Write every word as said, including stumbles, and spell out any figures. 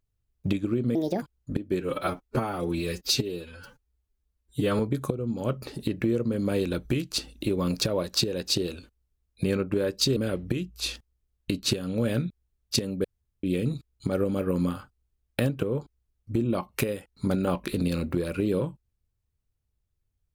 Digri me bibedo apar wiye acel. Yamo bikodo mot I dwiro me mail abic I wang cawa acel acel. Nino dwe acel me abic I ceng ang'wen ceng be rieny marom aroma. Ento bilokke manok I nino dwe aryo